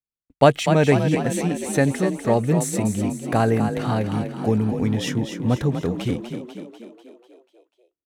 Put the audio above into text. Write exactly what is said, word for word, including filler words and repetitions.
ꯄꯆꯃꯔꯍꯤ ꯑꯁꯤ ꯁꯦꯟꯇ꯭ꯔꯦꯜ ꯄ꯭ꯔꯣꯚꯤꯟꯁꯁꯤꯡꯒꯤ ꯀꯥꯂꯦꯟ ꯊꯥꯒꯤ ꯀꯣꯅꯨꯡ ꯑꯣꯏꯅꯁꯨ ꯃꯊꯧ ꯇꯧꯈꯤ꯫